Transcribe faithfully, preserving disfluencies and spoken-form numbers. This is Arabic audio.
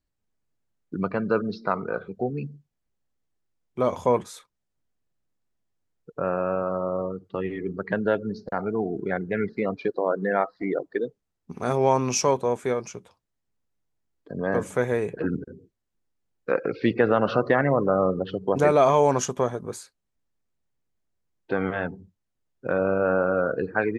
المكان ده بنستعمل حكومي؟ لا خالص. آه طيب المكان ده بنستعمله يعني بنعمل فيه أنشطة نلعب فيه أو كده؟ ما هو النشاط، اه في أنشطة تمام. ترفيهية. الم- في كذا نشاط يعني ولا نشاط لا واحد؟ لا، هو نشاط واحد بس. تمام. آه الحاجة